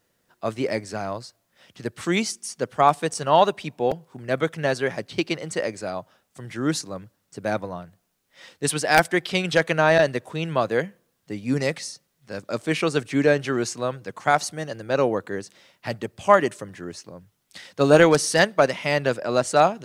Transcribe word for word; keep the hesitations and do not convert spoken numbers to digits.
of the exiles, to the priests, the prophets, and all the people whom Nebuchadnezzar had taken into exile from Jerusalem to Babylon. This was after King Jeconiah and the queen mother, the eunuchs, the officials of Judah and Jerusalem, the craftsmen and the metalworkers had departed from Jerusalem. The letter was sent by the hand of Elasah,